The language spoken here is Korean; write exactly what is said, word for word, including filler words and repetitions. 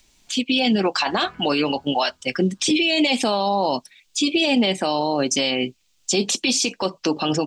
티비엔으로 가나? 뭐 이런 거 본 것 같아. 근데 티비엔에서, 티비엔에서 이제 제이티비씨 것도 방송